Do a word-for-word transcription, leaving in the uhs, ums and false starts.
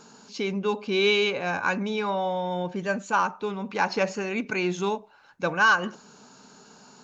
dicendo che eh, al mio fidanzato non piace essere ripreso da un altro.